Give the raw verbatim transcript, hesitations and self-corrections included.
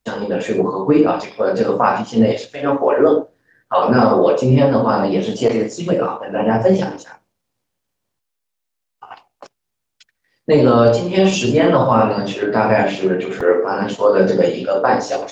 相应的税务合规啊，这块这个话题现在也是非常火热。好，那我今天的话呢，也是借这个机会啊，跟大家分享一下。那个今天时间的话呢，其实大概是就是刚才说的这个一个半小时。